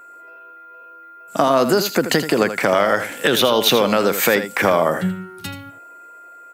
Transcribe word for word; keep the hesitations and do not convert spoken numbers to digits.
Uh, this particular car is also another fake car.